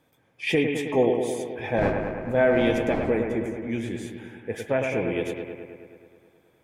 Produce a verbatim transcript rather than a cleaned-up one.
Shaped goals had various decorative uses, especially as